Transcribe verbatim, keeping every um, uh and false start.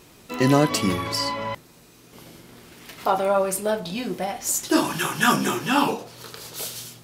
in our tears. Father always loved you best. No, no, no, no, no.